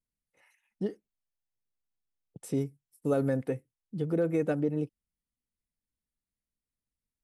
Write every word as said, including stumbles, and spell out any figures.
Y- Sí, totalmente. Yo creo que también